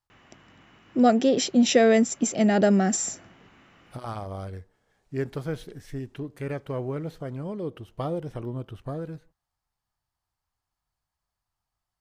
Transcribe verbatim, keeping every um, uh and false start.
Mortgage insurance is another must. Ah, vale. Y entonces, si tú, ¿qué era tu abuelo español o tus padres, alguno de tus padres?